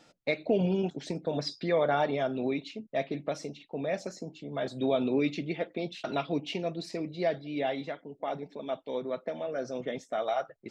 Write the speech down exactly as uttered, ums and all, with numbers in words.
É comum os sintomas piorarem à noite, é aquele paciente que começa a sentir mais dor à noite, de repente, na rotina do seu dia a dia, aí já com quadro inflamatório, até uma lesão já instalada,